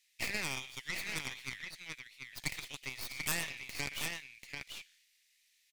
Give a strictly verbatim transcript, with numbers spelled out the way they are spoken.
Now, the reason why they're here, the reason why they're here is because what these men, these men capture